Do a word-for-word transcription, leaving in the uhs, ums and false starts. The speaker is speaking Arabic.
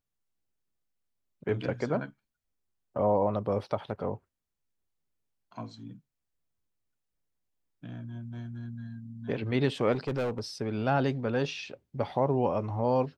بيبدأ جاهز كده. لك. اه انا بفتح لك اهو. عظيم. ارمي لي سؤال كده وبس بالله عليك، بلاش بحار وانهار